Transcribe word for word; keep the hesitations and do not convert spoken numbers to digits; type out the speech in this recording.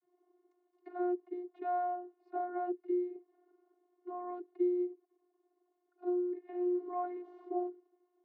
Jatija Sarati Loroti Ang and Roy